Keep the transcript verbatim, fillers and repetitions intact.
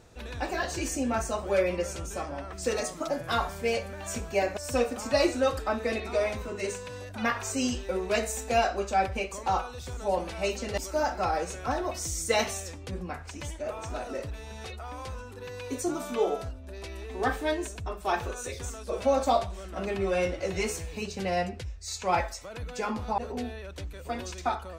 I can actually see myself wearing this in summer. So let's put an outfit together. So for today's look, I'm going to be going for this maxi red skirt, which I picked up from H and M. Skirt, guys, I'm obsessed with maxi skirts. Like, look, it's on the floor. For reference, I'm five foot six. But for a top, I'm going to be wearing this H and M striped jumper, little French tuck